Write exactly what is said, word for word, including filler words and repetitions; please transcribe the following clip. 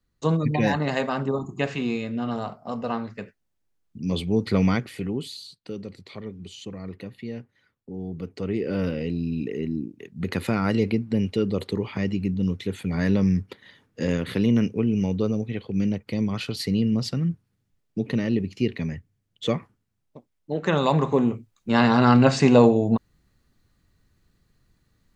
اظن ان انا فكرة. يعني هيبقى عندي وقت كافي ان انا اقدر اعمل كده. مظبوط، لو معاك فلوس تقدر تتحرك بالسرعة الكافية وبالطريقة ال... ال... بكفاءة عالية جدا، تقدر تروح عادي جدا وتلف العالم. آه خلينا نقول الموضوع ده ممكن ياخد منك كام، عشر سنين مثلا، ممكن أقل بكتير كمان، صح؟ ممكن العمر كله. يعني انا عن نفسي لو